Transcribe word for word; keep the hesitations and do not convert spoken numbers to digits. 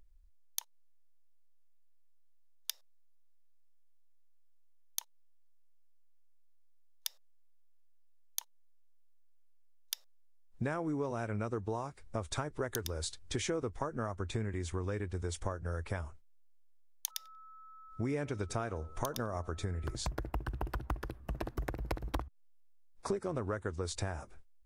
Now we will add another block of type record list to show the partner opportunities related to this partner account. We enter the title, Partner Opportunities. Click on the Record List tab.